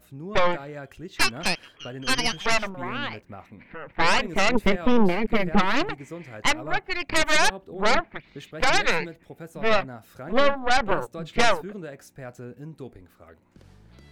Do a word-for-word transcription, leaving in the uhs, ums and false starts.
nur Gaia Klitschner bei den Olympischen Spielen mitmachen. Einiges unfair und gefährlich für die Gesundheit, aber überhaupt ohne. Wir sprechen jetzt mit Professor Werner Franke, der ist Deutschlands führender Experte in Dopingfragen.